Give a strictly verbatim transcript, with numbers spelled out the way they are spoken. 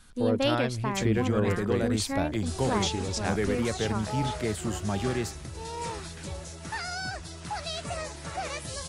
The invaders fired millones de dólares en coches. Debería permitir que sus mayores